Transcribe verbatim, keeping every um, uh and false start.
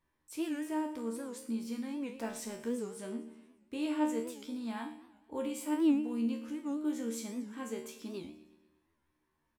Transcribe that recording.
सेरोजा द'जौ स्निजिनै मिटारसो गोजौजों बे हाजो थिखिनिया ओडिशानि बयनिख्रुइबो गोजौसिन हाजो थिखिनि।